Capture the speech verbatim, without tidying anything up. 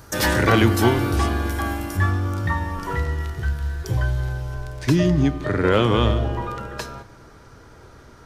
про любовь. Ты не права.